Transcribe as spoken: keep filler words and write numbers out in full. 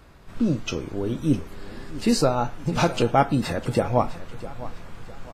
闭嘴为印。其实啊，你把嘴巴闭起来不讲话，